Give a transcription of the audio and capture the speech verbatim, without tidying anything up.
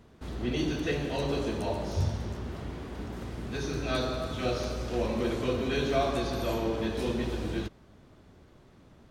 We need to think out of the box. This is not just, oh, I'm going to go do their job, this is how they told me to do the job.